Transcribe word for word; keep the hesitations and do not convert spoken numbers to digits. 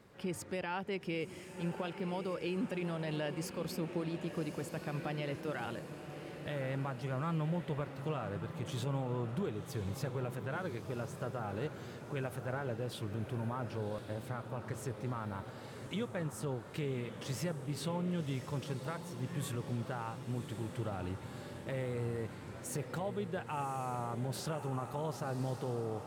Che sperate che in qualche modo entrino nel discorso politico di questa campagna elettorale? È Magica, un anno molto particolare perché ci sono due elezioni, sia quella federale che quella statale. Quella federale adesso il ventuno maggio, è fra qualche settimana. Io penso che ci sia bisogno di concentrarsi di più sulle comunità multiculturali. Eh, se Covid ha mostrato una cosa in modo